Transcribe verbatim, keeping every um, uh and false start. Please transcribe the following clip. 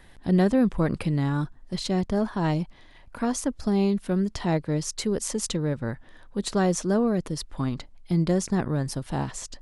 Another important canal, the Shatt el-Hai, crossed the plain from the Tigris to its sister river, which lies lower at this point and does not run so fast.